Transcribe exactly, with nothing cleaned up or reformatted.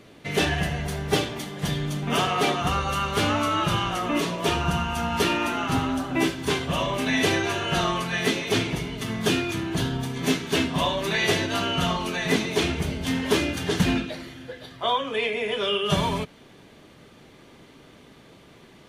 Only the lonely.